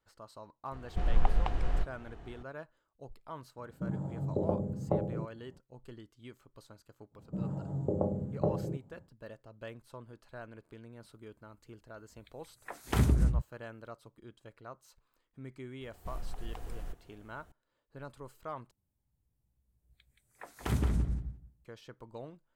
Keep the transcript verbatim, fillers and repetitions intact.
stas av Anders Bengtsson, tränarutbildare och ansvarig för U E F A, C B A Elit och Elite Youth på Svenska Fotbollförbundet. I avsnittet berättar Bengtsson hur tränarutbildningen såg ut när han tillträdde sin post, hur den har förändrats och utvecklats, hur mycket UEFA styr och hjälper till med, hur han tror fram kurser på gång